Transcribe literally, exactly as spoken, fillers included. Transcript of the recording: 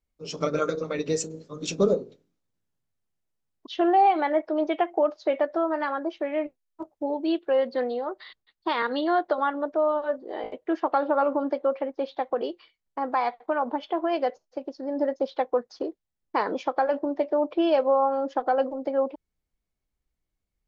তো সকালবেলা ওটা কোনো মেডিটেশন কিছু করো? আসলে মানে তুমি যেটা করছো এটা তো মানে আমাদের শরীরের জন্য খুবই প্রয়োজনীয়। হ্যাঁ, আমিও তোমার মতো আহ, একটু সকাল সকাল ঘুম থেকে ওঠার চেষ্টা করি। আহ, বা এখন অভ্যাসটা হয়ে গেছে, কিছুদিন ধরে চেষ্টা করছি। হ্যাঁ, আমি সকালে ঘুম থেকে উঠি এবং সকালে ঘুম থেকে উঠে